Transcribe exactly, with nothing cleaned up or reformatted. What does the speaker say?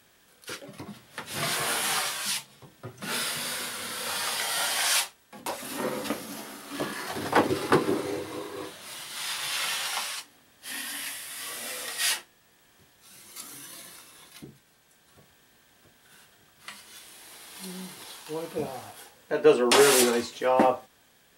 Wipe it off. That does a really nice job.